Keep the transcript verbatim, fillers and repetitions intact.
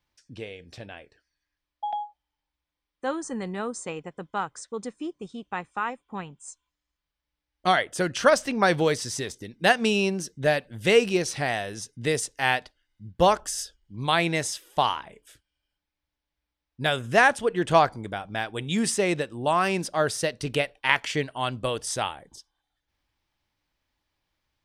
game tonight. Those in the know say that the Bucks will defeat the Heat by five points. All right, so trusting my voice assistant, that means that Vegas has this at Bucks minus five. Now, that's what you're talking about, Matt, when you say that lines are set to get action on both sides.